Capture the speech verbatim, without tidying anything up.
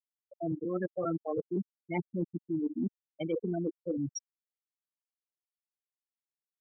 on broader foreign policy, national security, and economic terms.